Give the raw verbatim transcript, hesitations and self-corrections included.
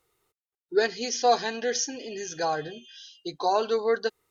When he saw Henderson in his garden, he called over the